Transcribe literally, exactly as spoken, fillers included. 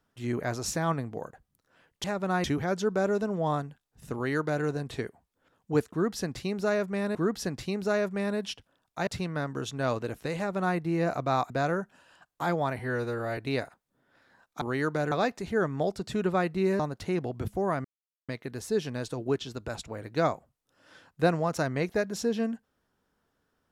you as a sounding board. To have an idea, two heads are better than one, three are better than two. With groups and teams I have managed, groups and teams I have managed, I team members know that if they have an idea about better, I want to hear their idea. Three or better. I like to hear a multitude of ideas on the table before I make a decision as to which is the best way to go. Then once I make that decision,